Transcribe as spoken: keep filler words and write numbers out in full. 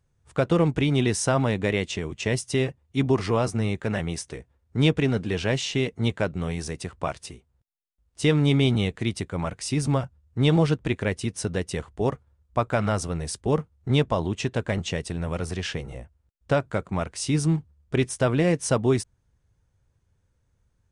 в котором приняли самое горячее участие и буржуазные экономисты, не принадлежащие ни к одной из этих партий. Тем не менее, критика марксизма не может прекратиться до тех пор, пока названный спор не получит окончательного разрешения, так как марксизм представляет собой